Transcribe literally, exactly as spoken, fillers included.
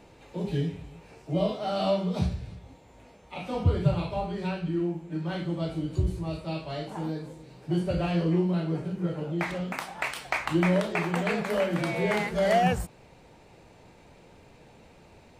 Okay. Well, um, at some point in time, I'll probably hand you the mic over to the Toastmaster by excellence, Mister Dayo Oluma, with deep recognition. You know, he's a mentor, he's a great friend. Yes.